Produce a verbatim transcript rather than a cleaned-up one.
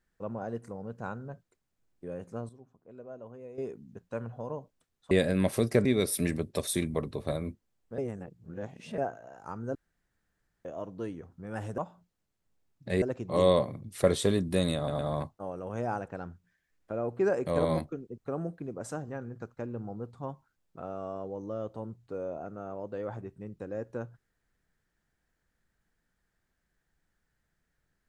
طالما قالت لمامتها عنك يبقى قالت لها ظروفك، الا بقى لو هي ايه بتعمل حوارات. صح. هي المفروض كده دي، بس مش بالتفصيل برضه، فاهم؟ ما هي هناك ملحش، هي عامله لك ارضيه ممهده، اي. لك الدنيا. اه، فرشالي الدنيا، اه. اه لو هي على كلامها. فلو كده الكلام اه. ممكن الكلام ممكن يبقى سهل، يعني ان انت تكلم مامتها. آه والله يا طنط، آه، انا وضعي واحد اتنين تلاتة.